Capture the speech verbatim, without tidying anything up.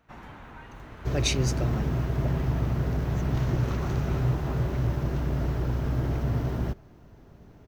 But she is gone.